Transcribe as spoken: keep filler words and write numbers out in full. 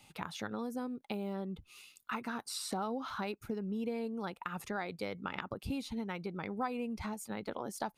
podcast journalism. And I got so hyped for the meeting. Like after I did my application and I did my writing test and I did all this stuff,